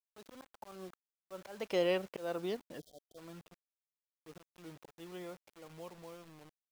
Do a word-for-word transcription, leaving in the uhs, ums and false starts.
Pues uno con, con tal de querer quedar bien, exactamente. Pues es lo imposible, ya ves que el amor mueve